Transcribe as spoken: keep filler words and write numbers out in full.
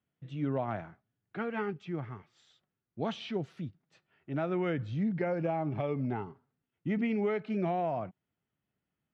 to Uriah, go down to your house, wash your feet. In other words, you go down home now. You've been working hard.